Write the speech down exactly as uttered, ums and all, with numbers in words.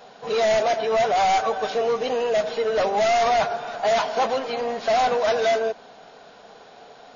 القيامة ولا أقسم بالنفس اللوامة أيحسب الإنسان أن لن